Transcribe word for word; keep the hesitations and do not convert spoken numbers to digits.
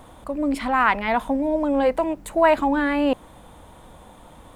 ก็มึงฉลาดไงแล้วเขาโง่มึงเลยต้องช่วยเขาไง